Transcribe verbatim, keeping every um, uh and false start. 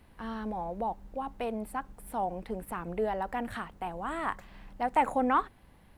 หมอบอกว่าเป็นสัก สองถึงสาม เดือนแล้วกันค่ะแต่ว่าแล้วแต่คนเนาะ